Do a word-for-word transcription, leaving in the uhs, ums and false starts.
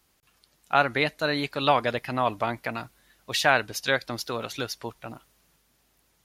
Arbetare gick och lagade kanalbankarna och kärbeströk de stora slussportarna.